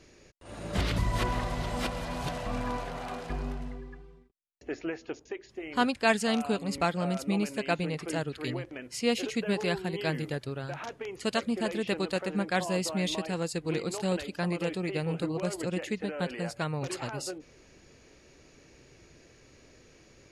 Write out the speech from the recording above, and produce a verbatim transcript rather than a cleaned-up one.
ამით კარზაიმ ქვეყნის პარლამენტს მინისტრთა კაბინეტი წარუდგინა. სიაში შვიდმეტი ახალი კანდიდატურაა. ცოტა ხნით ადრე დეპუტატებმა კარზაის მიერ შეთავაზებული ოცდაოთხი კანდიდატურიდან უნდობლობა სწორედ შვიდმეტ მათგანს გამოუცხადეს.